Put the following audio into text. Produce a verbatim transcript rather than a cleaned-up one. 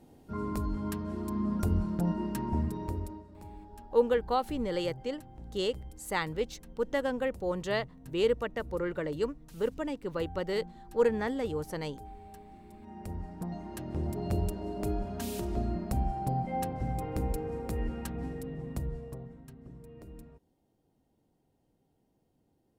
உங்கள் காஃபி நிலையத்தில் cake, sandwich, புத்தகங்கள் போன்ற வேறுபட்ட பொருள்களையும் விற்பனைக்கு வைப்பது ஒரு நல்ல யோசனை.